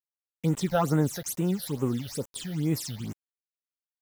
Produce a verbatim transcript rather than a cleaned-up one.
In two thousand sixteen saw the release of two new C Ds.